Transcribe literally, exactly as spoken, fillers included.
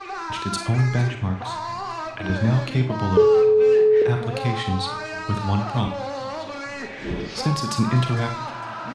its own benchmarks and is now capable of applications with one prompt. Since it's an interactive